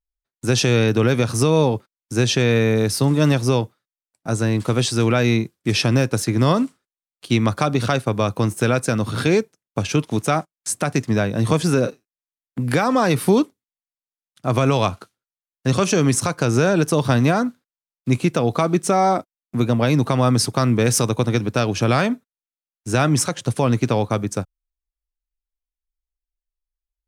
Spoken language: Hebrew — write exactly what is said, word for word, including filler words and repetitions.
זה שדולב יחזור, זה שסונגרן יחזור, אז אני מקווה שזה אולי ישנה את הסגנון, כי מכבי חיפה בקונסטלציה הנוכחית, פשוט קבוצה סטטית מדי. אני חושב שזה גם העייפות, אבל לא רק. אני חושב שבמשחק כזה, לצורך העניין, ניקיטה רוקאביצה, וגם ראינו כמה היה מסוכן בעשר דקות נגד בית"ר ירושלים, זה היה משחק שתפור על ניקיטה רוקאביצה.